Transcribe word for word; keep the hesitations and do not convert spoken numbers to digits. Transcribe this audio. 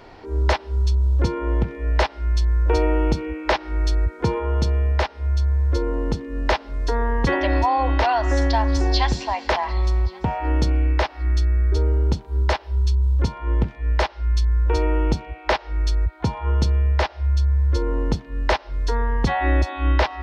The whole world stops just like that.